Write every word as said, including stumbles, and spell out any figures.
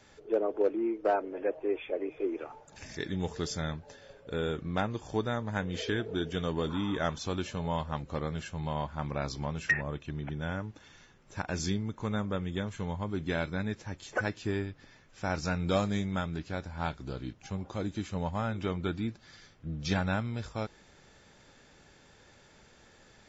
جناب عالی و ملت شریف ایران. خیلی مخلصم. من خودم همیشه به جناب عالی، امثال شما، همکاران شما، همرزمان شما رو که میبینم تعظیم میکنم و میگم شماها به گردن تک تک فرزندان این مملکت حق دارید، چون کاری که شماها انجام دادید جنم میخواد